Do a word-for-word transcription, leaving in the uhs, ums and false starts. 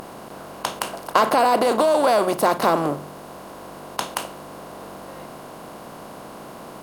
Akara dey go well with akamu.